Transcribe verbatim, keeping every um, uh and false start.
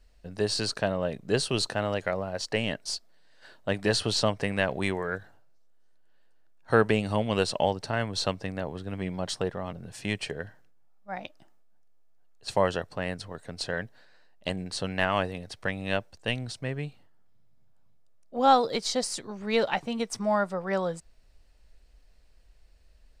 this is kind of like, this was kind of like our last dance. Like, this was something that we were, her being home with us all the time was something that was going to be much later on in the future. Right. As far as our plans were concerned. And so now I think it's bringing up things, maybe? Well, it's just real. I think it's more of a realization.